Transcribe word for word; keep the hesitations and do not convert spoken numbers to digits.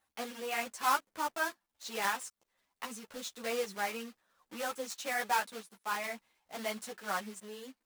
"And may I talk, Papa?" she asked, as he pushed away his writing, wheeled his chair about towards the fire, and then took her on his knee.